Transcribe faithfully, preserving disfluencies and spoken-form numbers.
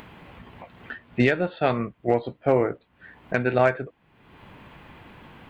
The other son was a poet, and delighted